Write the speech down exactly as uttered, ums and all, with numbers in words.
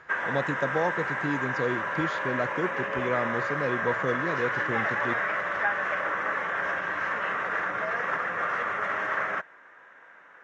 om man tittar bakåt i tiden så har ju Tirschler lagt upp ett program och sen är det ju bara att följa det till punkt och prick.